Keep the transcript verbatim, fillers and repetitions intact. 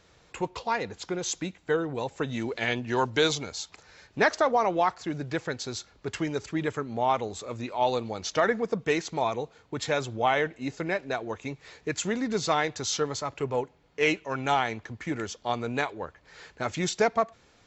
to a client. It's going to speak very well for you and your business. Next, I want to walk through the differences between the three different models of the all-in-one. Starting with the base model, which has wired Ethernet networking, it's really designed to service up to about eight or nine computers on the network. Now, if you step up